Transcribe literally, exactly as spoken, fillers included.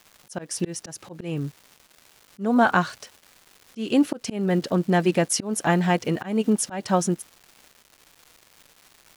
Fahrzeugs löst das Problem. Nummer acht. Die Infotainment- und Navigationseinheit in einigen zweitausend